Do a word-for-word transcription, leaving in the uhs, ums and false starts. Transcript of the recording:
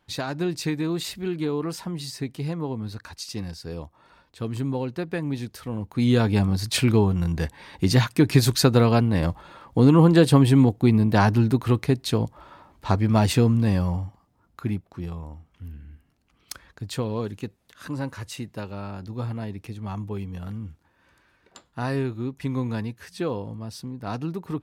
아들 제대 후 십일 개월을 삼시세끼 해먹으면서 같이 지냈어요. 점심 먹을 때 백뮤직 틀어놓고 이야기하면서 즐거웠는데 이제 학교 기숙사 들어갔네요. 오늘은 혼자 점심 먹고 있는데 아들도 그렇겠죠. 밥이 맛이 없네요. 그립고요. 음. 그렇죠. 이렇게 항상 같이 있다가 누가 하나 이렇게 좀 안 보이면 아유 그 빈 공간이 크죠. 맞습니다. 아들도 그렇,